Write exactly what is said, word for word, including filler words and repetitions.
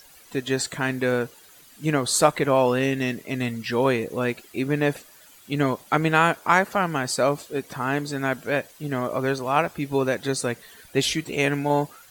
to just kind of, you know, suck it all in and, and enjoy it. Like, even if, you know, I mean, I, I find myself at times, and I bet, you know, oh, there's a lot of people that just like, they shoot the animal,